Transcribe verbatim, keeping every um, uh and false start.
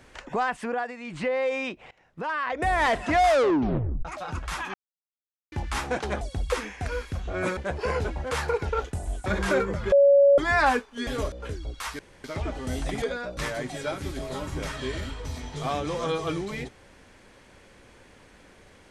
Qua su Radio D J. Vai, metti! Oh! Metti! Tra l'altro nel video è aizzato di fronte a te, a lui.